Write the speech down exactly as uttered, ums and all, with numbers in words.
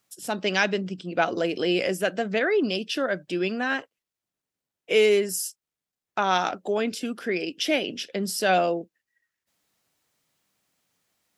something I've been thinking about lately is that the very nature of doing that is uh, going to create change. And so